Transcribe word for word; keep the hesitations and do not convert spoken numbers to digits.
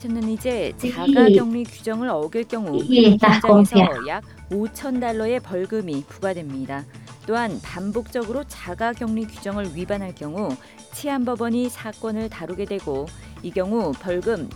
저는 이제 자가격리 규정을 어길 경우 현장에서 약 오천 달러의 벌금이 부과됩니다. 또한 반복적으로 자가격리 규정을 위반할 경우 치안법원이 사건을 다루게 되고 이 경우 벌금